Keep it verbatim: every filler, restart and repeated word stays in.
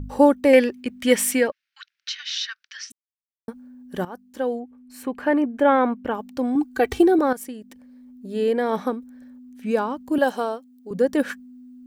Hotel इत्यस्य उच्चशब्दस्य रात्रौ सुखनिद्रां प्राप्तुं कठिनम् आसीत्, येन अहं व्याकुलः उदतिष्ठम्।